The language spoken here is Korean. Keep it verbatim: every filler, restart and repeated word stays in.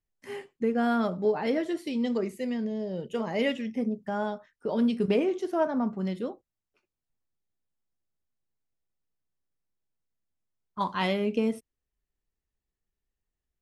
내가 뭐 알려줄 수 있는 거 있으면은 좀 알려줄 테니까 그 언니 그 메일 주소 하나만 보내줘. 어, 알겠어.